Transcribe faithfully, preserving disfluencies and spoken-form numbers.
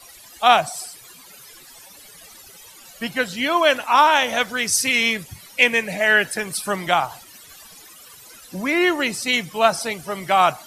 us. Because you and I have received an inheritance from God. We receive blessing from God.